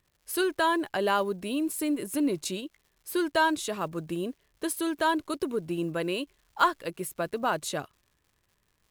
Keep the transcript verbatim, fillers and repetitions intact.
سُلطان علاؤالدین سٕنٛدۍ زٕ نیٚچِوۍ، سُلطان شہاب الدین تہٕ سُلطان قطب الدین بنے اکھ أکِس پتہٕ بادشاہ۔